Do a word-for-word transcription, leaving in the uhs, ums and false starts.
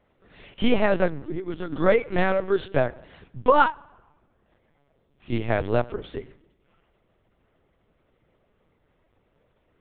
He has a, he was a great man of respect, but he had leprosy.